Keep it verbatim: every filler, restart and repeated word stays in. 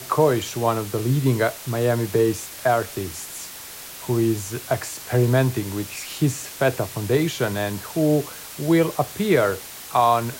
Koish, one of the leading Miami-based artists who is experimenting with his Theta Foundation and who will appear on